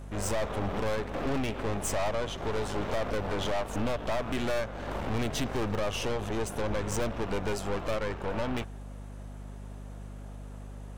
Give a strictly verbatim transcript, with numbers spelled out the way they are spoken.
realizat un proiect unic în țară și cu rezultate deja notabile. Municipiul Brașov este un exemplu de dezvoltare economică.